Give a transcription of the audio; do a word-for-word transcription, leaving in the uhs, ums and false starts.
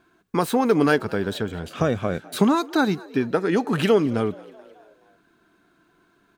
まあそうでもない方いらっしゃるじゃないですか、はいはい、そのあたりってなんかよく議論になる